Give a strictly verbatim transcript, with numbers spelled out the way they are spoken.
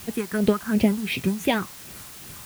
了解更多抗战历史真相。